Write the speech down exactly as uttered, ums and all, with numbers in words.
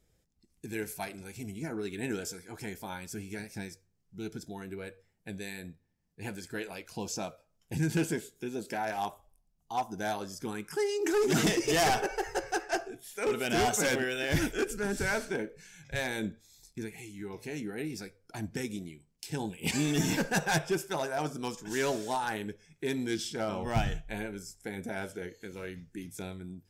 they're fighting like, hey man, you gotta really get into this. Like, okay, fine. So he kind of really puts more into it, and then they have this great like close up, and then there's this, there's this guy off off the battle just going cling cling. Yeah, it's so would have been awesome if we were there. It's fantastic. And he's like, hey, you okay? You ready? He's like, I'm begging you, kill me. I just felt like that was the most real line in this show, right? And it was fantastic. And so he beats him, and